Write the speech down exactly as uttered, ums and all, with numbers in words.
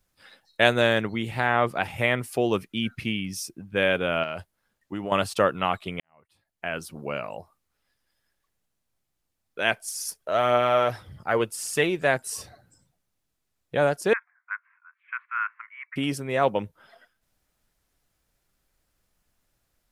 And then we have a handful of E Ps that uh, we want to start knocking out as well. That's, uh, I would say that's, yeah, that's it. That's, that's just uh, some E Ps in the album.